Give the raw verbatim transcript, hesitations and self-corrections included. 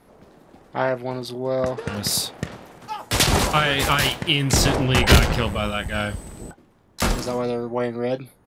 I have one as well. Nice. I I instantly got killed by that guy. Is that why they're wearing red?